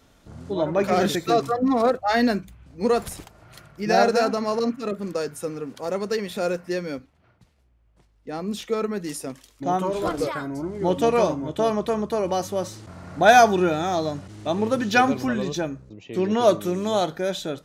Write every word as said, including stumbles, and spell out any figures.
Ulan bak karşıda adam mı var? Aynen. Murat. İleride nerede? Adam alan tarafındaydı sanırım. Arabadayım, işaretleyemiyorum. Yanlış görmediysem. Tamam. Motor var zaten, onu mu motor o. Motor motor motor bas bas. Bayağı vuruyor ha alan. Ben burada bir cam fullleyeceğim. Şey turnuva turnuva arkadaşlar.